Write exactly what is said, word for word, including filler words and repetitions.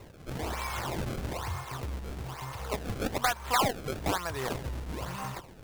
It's about five this time of the year.